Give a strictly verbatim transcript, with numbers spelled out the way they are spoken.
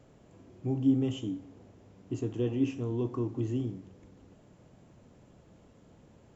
Mugi Meshi is a traditional local cuisine